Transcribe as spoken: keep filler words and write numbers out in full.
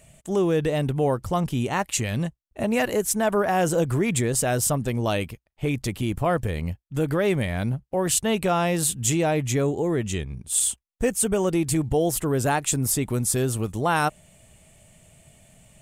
fluid and more clunky action, and yet it's never as egregious as something like Hate to Keep Harping, The Gray Man, or Snake Eyes' G I. Joe Origins. Pitt's ability to bolster his action sequences with laughs